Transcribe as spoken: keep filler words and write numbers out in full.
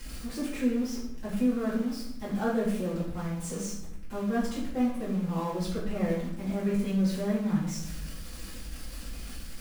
Books of trees, a few rodents, and other field appliances. A rustic banqueting hall was prepared, and everything was very nice.